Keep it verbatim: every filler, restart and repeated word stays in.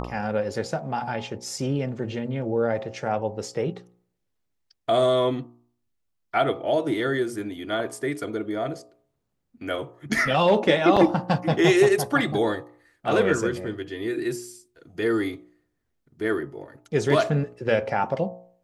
Canada. Is there something I I should see in Virginia were I to travel the state? Um, Out of all the areas in the United States, I'm going to be honest, no. No, okay. Oh. It, it's pretty boring. I Oh, live in is it? Richmond, Virginia. It's very, very boring. Is But Richmond the capital?